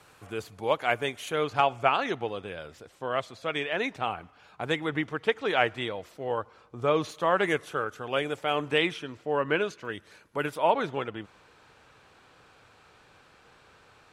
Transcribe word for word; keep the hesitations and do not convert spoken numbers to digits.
This book, I think, shows how valuable it is for us to study at any time. I think it would be particularly ideal for those starting a church or laying the foundation for a ministry, but it's always going to be